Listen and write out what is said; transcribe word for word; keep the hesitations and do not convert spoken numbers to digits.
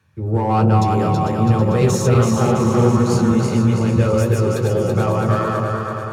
raw deal, you know, based on all the rumors and innuendos that was told about her.